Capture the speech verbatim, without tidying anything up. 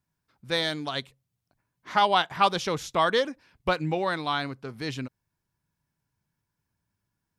than like how I how the show started, but more in line with the vision.